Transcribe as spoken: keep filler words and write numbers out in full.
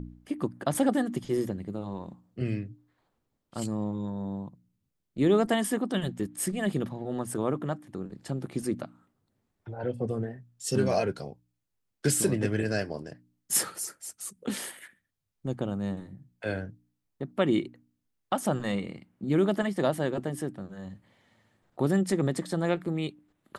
結構朝方になって気づいたんだけど、うん。あのー夜型にすることによって次の日のパフォーマンスが悪くなってるところでちゃんと気づいた。なるほどね。それはあうん。るかも。ぐっすそう。で、り眠れないもんね。そうそうそうそう。だからね、うん。やっぱり朝ね、夜型の人が朝型にするとね、午前中がめちゃくちゃ長く見